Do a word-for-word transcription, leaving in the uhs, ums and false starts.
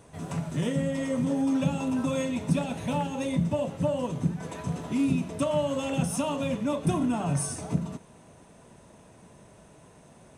Emulando el yajá de Pospod y todas las aves nocturnas.